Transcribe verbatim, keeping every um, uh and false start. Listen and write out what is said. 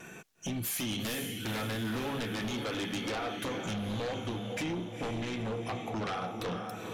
Infine, l'anellone veniva levigato in modo più o meno accurato,